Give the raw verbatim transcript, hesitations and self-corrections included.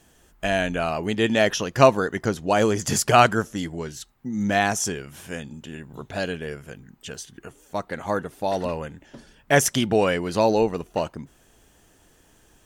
And uh, we didn't actually cover it because Wiley's discography was massive and repetitive and just fucking hard to follow. And Esky Boy was all over the fucking...